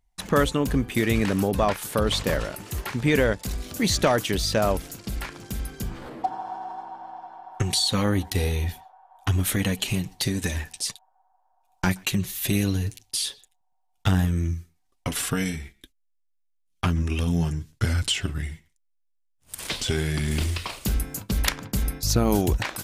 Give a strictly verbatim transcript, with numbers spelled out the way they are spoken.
Personal computing in the mobile-first era. Computer, restart yourself. I'm sorry, Dave. I'm afraid I can't do that. I can feel it. I'm afraid. I'm low on battery. Dave. So,